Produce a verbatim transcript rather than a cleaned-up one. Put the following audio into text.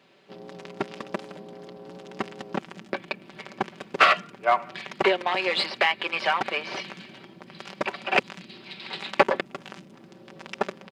Yeah. Bill Myers is back in his office.